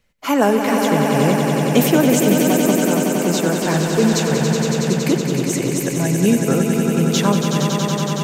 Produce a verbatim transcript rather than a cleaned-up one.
Hello, Catherine here. If you're listening to my podcast because you're a fan of wintering, the good news is that my new book, Enchantment,